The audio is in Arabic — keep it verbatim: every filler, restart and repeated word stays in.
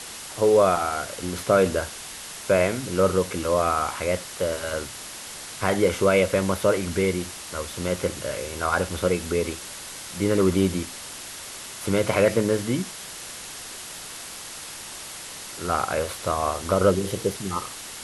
هو الستايل ده، فاهم؟ اللي هو الروك، اللي هو حاجات آه، هادية شوية، فاهم؟ مسار إجباري، لو سمعت ال- يعني لو عارف مسار إجباري، دينا الوديدي، سمعت حاجات للناس دي؟ لا يا اسطى، جرب يا اسطى تسمع.